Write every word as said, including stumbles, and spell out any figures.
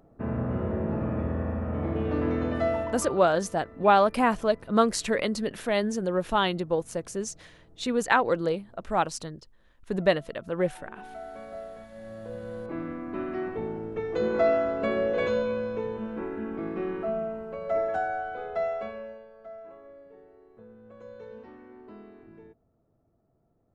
Thus it was that, while a Catholic amongst her intimate friends and the refined of both sexes, she was outwardly a Protestant, for the benefit of the riffraff.